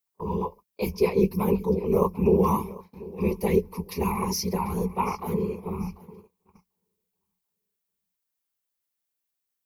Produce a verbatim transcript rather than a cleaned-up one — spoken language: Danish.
og at jeg ikke var en god nok mor, der ikke kunne klare sit eget barn. Og